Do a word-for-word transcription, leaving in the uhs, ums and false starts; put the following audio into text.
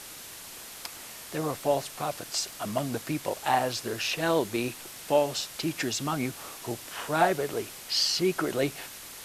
There are false prophets among the people, as there shall be false teachers among you, who privately, secretly